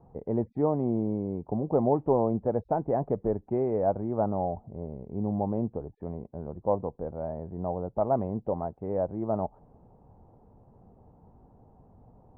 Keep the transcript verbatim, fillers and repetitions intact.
Elezioni comunque molto interessanti anche perché arrivano eh, in un momento, elezioni eh, lo ricordo per il rinnovo del Parlamento, ma che arrivano